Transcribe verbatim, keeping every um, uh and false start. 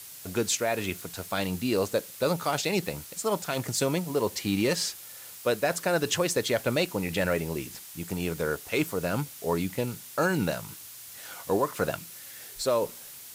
a good strategy for to finding deals that doesn't cost you anything. It's a little time consuming, a little tedious, but that's kind of the choice that you have to make when you're generating leads. You can either pay for them or you can earn them or work for them. So